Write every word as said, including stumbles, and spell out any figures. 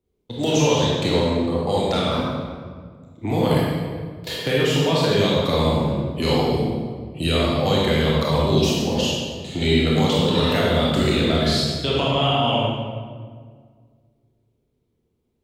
Mun suosikki on, on tämä. Moi. Hei, jos sun vasen jalka on joulu ja oikea jalka on uusi vuosi, niin vois olla käymään tyhjä välissä. Jopa mä oon.